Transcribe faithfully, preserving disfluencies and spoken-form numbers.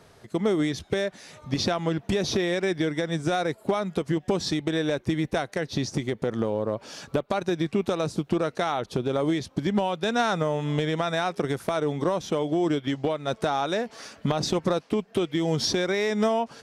Come WISP diciamo il piacere di organizzare quanto più possibile le attività calcistiche per loro. Da parte di tutta la struttura calcio della WISP di Modena non mi rimane altro che fare un grosso augurio di buon Natale, ma soprattutto di un sereno